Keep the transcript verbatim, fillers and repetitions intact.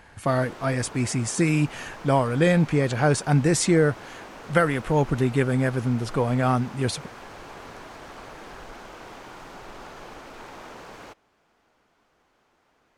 for I S B C C, Laura Lynn, Pieta House, and this year, very appropriately, given everything that's going on, you're